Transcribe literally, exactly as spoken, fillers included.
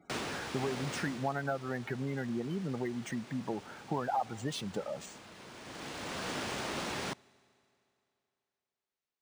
the way we treat one another in community, and even the way we treat people who are in opposition to us.